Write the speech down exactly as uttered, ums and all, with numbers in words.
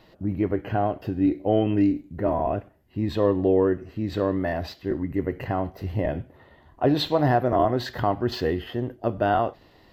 We give account to the only God. He's our Lord. He's our Master. We give account to him. I just want to have an honest conversation about